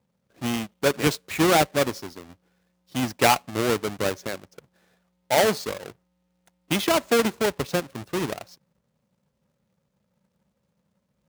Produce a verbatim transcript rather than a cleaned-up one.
He, that just pure athleticism, he's got more than Bryce Hamilton. Also, he shot forty-four percent from three last season.